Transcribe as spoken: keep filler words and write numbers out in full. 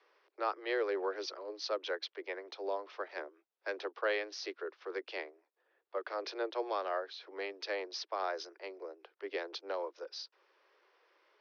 Not merely were his own subjects beginning to long for him, and to pray in secret for the king, but continental monarchs who maintained spies in England began to know of this.